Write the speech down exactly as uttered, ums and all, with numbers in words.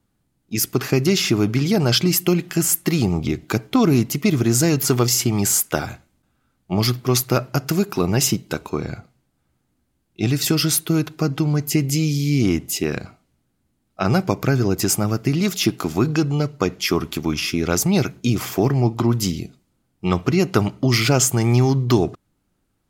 Из подходящего белья нашлись только стринги, которые теперь врезаются во все места. Может, просто отвыкла носить такое? Или все же стоит подумать о диете? Она поправила тесноватый лифчик, выгодно подчеркивающий размер и форму груди, но при этом ужасно неудобно.